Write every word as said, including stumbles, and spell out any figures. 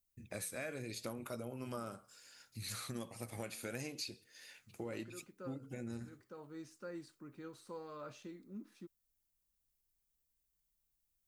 É sério? Eles estão cada um numa, numa plataforma diferente? Pô, Eu aí creio que tá, dificulta, eu creio né? que talvez está isso, porque eu só achei um filme